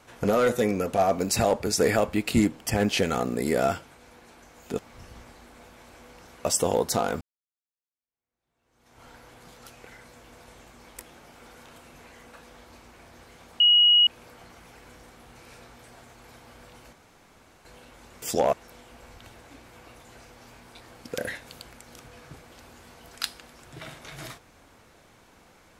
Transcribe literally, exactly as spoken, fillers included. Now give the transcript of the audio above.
Another thing the bobbins help is they help you keep tension on the uh, the us the whole time. Flaw. There.